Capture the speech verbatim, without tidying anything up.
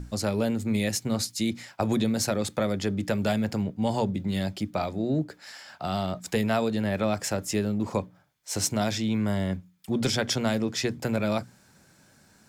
ozaj len v miestnosti a budeme sa rozprávať, že by tam, dajme tomu, mohol byť nejaký pavúk a v tej návodenej relaxácii jednoducho sa snažíme udržať čo najdlhšie ten relax.